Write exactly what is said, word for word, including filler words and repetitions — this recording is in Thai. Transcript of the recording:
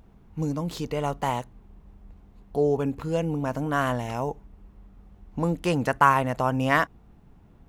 มึงต้องคิดได้แล้วแตกกูเป็นเพื่อนมึงมาตั้งนานแล้วมึงเก่งจะตายเนี่ยตอนเนี้ย